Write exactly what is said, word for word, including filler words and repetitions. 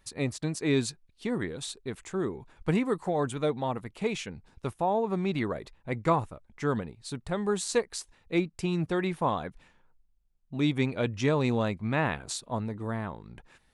This instance is curious, if true, but he records without modification the fall of a meteorite at Gotha, Germany, September sixth, eighteen thirty-five, leaving a jelly-like mass on the ground.